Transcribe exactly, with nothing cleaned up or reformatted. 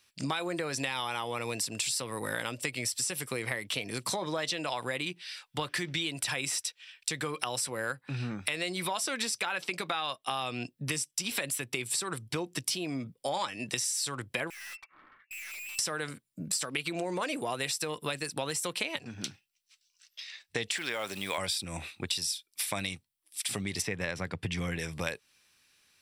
my window is now, and I want to win some silverware. And I'm thinking specifically of Harry Kane, who's a club legend already, but could be enticed to go elsewhere. Mm-hmm. And then you've also just got to think about um, this defense that they've sort of built the team on, this sort of better sort of start making more money while they're still like this, while they still can. Mm-hmm. They truly are the new Arsenal, which is funny for me to say that as like a pejorative, but